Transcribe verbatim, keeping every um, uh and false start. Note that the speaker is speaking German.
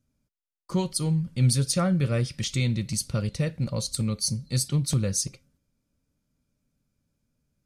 Kurzum, im sozialen Bereich bestehende Disparitäten auszunutzen, ist unzulässig.